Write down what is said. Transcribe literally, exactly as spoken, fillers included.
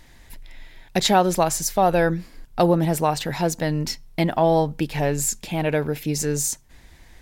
A child has lost his father, a woman has lost her husband, and all because Canada refuses